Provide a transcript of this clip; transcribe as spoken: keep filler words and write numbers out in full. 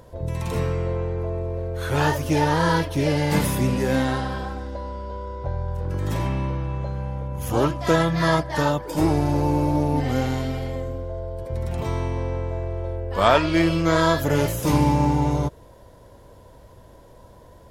Χάδια και φιλιά, βόλτα να τα πούμε, πάλι να βρεθούμε.